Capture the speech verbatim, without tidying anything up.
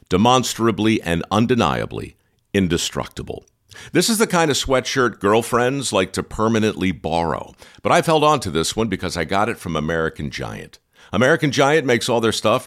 demonstrably and undeniably indestructible. This is the kind of sweatshirt girlfriends like to permanently borrow. But I've held on to this one because I got it from American Giant. American Giant makes all their stuff